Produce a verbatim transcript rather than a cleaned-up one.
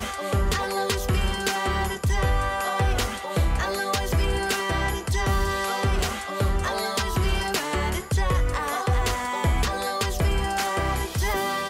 I'll always be your ride or die. I'll always be your ride or die. I'll always be your ride or die. I'll always be your ride or die.